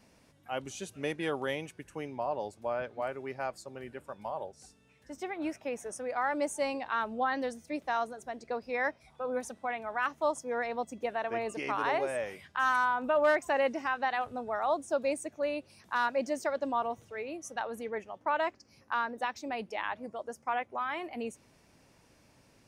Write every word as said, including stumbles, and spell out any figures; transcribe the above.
I was just maybe a range between models. Why, why do we have so many different models? Just different use cases. So we are missing um, one, there's a three thousand that's meant to go here, but we were supporting a raffle, so we were able to give that away they as a gave prize. It away. Um, but we're excited to have that out in the world. So basically, um, it did start with the Model three, so that was the original product. Um, it's actually my dad who built this product line, and he's